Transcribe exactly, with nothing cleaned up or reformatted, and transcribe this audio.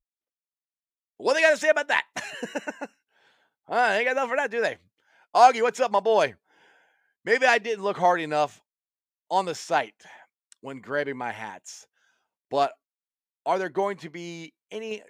What do they got to say about that? uh, they ain't got nothing for that, do they? Augie, what's up, my boy? Maybe I didn't look hard enough on the site when grabbing my hats, but are there going to be any